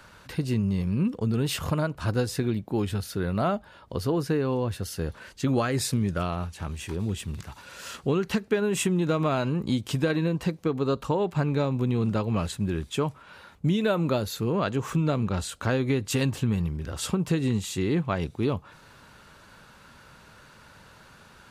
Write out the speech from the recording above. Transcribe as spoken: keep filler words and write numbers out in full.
태진님, 오늘은 시원한 바다색을 입고 오셨으려나 어서 오세요 하셨어요. 지금 와 있습니다. 잠시 후에 모십니다. 오늘 택배는 쉽니다만 이 기다리는 택배보다 더 반가운 분이 온다고 말씀드렸죠. 미남 가수, 아주 훈남 가수, 가요계 젠틀맨입니다. 손태진 씨 와 있고요.